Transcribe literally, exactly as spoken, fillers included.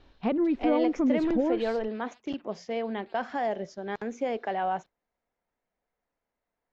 Henry En el thrown from his extremo inferior horse. del mástil posee una caja de resonancia de calabaza.